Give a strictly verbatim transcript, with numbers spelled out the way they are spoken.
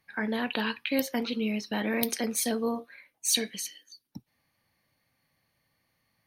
are now doctors, engineers, veterans, and civil services.